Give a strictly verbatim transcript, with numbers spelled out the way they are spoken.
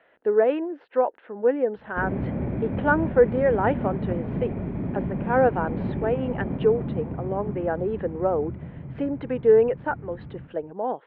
The reins dropped from William's hand. He clung for dear life onto his seat, as the caravan, swaying and jolting along the uneven road, seemed to be doing its utmost to fling him off.